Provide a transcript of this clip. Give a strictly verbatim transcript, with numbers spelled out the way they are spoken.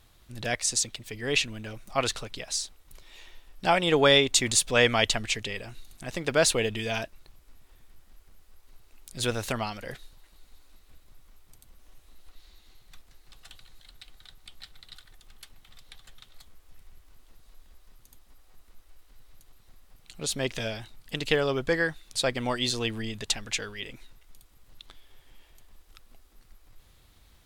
in the D A C Assistant configuration window, I'll just click yes. Now I need a way to display my temperature data. I think the best way to do that is with a thermometer. I'll just make the indicator a little bit bigger so I can more easily read the temperature reading.